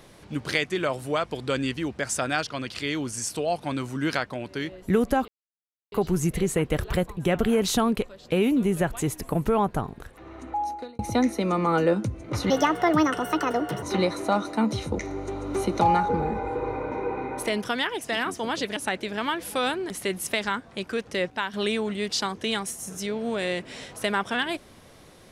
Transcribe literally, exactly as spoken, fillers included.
nous prêter leur voix pour donner vie aux personnages qu'on a créés, aux histoires qu'on a voulu raconter. L'auteur, compositrice, interprète Gabrielle Schank est une des artistes qu'on peut entendre. Tu collectionnes ces moments-là. Tu les gardes pas loin dans ton sac à dos. Tu les ressors quand il faut. C'est ton armure. C'était une première expérience pour moi. J'ai ça a été vraiment le fun. C'était différent. Écoute, parler au lieu de chanter en studio, euh, c'était ma première